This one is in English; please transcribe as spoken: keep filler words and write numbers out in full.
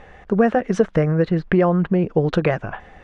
The weather is a thing that is beyond me altogether.